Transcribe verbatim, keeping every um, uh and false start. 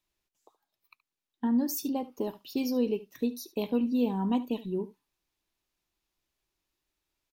Un oscillateur piézoélectrique est relié à un matériau.